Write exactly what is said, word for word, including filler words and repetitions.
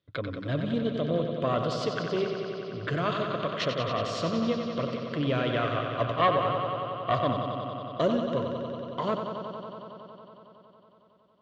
एकं नवीनतमोत्पादस्य कृते ग्राहकपक्षतः सम्यक् प्रतिक्रियायाः अभावात् अहम् अल्पम् आत्